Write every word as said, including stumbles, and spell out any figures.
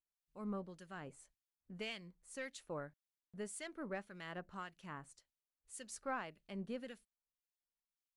or mobile device. Then, search for the Semper Reformata podcast. Subscribe and give it a